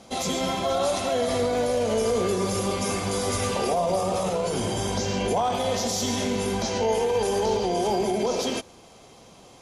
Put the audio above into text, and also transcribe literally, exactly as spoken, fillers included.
Why can't you see? Oh.